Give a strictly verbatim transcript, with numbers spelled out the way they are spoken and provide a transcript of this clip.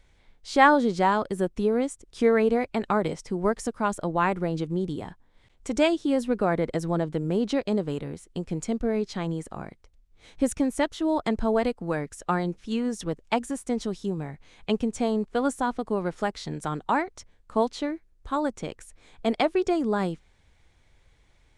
Xiao Zhijiao is a theorist, curator, and artist who works across a wide range of media. Today, he is regarded as one of the major innovators in contemporary Chinese art. His conceptual and poetic works are infused with existential humor and contain philosophical reflections on art, culture, politics, and everyday life.